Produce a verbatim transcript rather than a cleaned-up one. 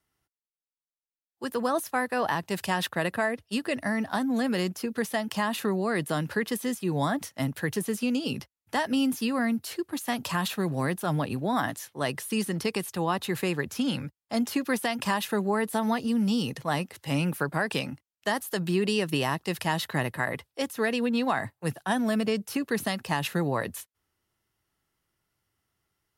With the Wells Fargo Active Cash Credit Card, you can earn unlimited two percent cash rewards on purchases you want and purchases you need. That means you earn two percent cash rewards on what you want, like season tickets to watch your favorite team, and two percent cash rewards on what you need, like paying for parking. That's the beauty of the Active Cash Credit Card. It's ready when you are, with unlimited two percent cash rewards.